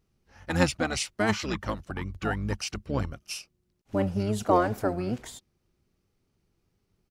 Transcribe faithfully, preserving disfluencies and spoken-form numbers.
and has been especially comforting during Nick's deployments. When he's gone for weeks,